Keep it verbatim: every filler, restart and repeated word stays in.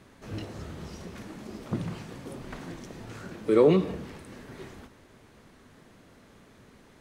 Warum?